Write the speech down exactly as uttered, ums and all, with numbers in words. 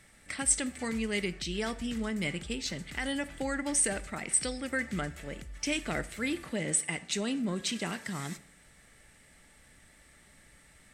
Custom formulated G L P one medication at an affordable set price delivered monthly. Take our free quiz at join mochi dot com